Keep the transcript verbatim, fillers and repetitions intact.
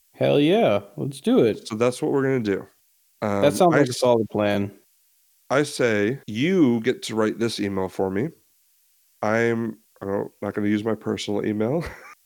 Hell yeah, let's do it. So that's what we're going to do. Um, that sounds like I, a solid plan. I say you get to write this email for me. I'm, I'm not going to use my personal email.